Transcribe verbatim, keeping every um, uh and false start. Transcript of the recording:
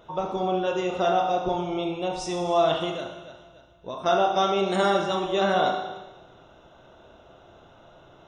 ربكم الذي خلقكم من نفس واحدة وخلق منها زوجها